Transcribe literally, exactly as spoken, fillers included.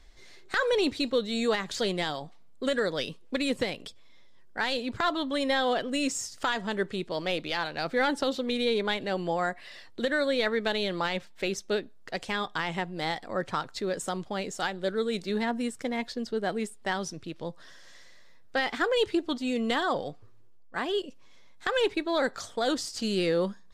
How many people do you actually know? Literally. What do you think? Right? You probably know at least five hundred people, maybe. I don't know. If you're on social media, you might know more. Literally everybody in my Facebook account I have met or talked to at some point. So I literally do have these connections with at least a thousand people. But how many people do you know? Right? How many people are close to you